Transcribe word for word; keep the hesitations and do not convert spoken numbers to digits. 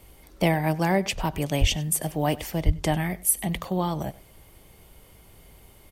There are large populations of white-footed dunarts and koala.